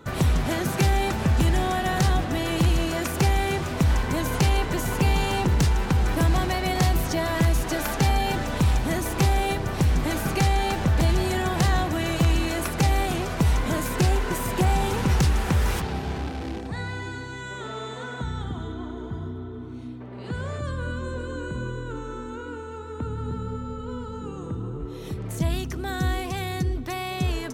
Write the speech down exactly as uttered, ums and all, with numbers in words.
Escape, you know what to help me. Escape, escape, escape. Come on, baby, let's just escape. Escape, escape. Baby, you know how we escape. Escape, escape. Take my hand, babe.